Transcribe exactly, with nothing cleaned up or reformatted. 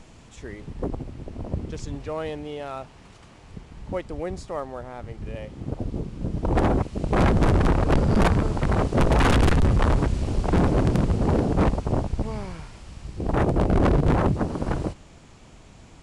tree. Just enjoying the uh, quite the windstorm we're having today.